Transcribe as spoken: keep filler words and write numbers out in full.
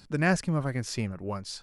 Then ask him if I can see him at once.